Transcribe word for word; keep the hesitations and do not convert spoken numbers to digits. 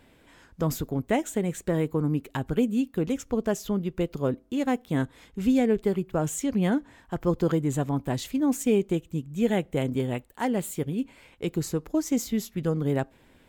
Dans ce contexte, un expert économique a prédit que l'exportation du pétrole irakien via le territoire syrien apporterait des avantages financiers et techniques directs et indirects à la Syrie et que ce processus lui donnerait la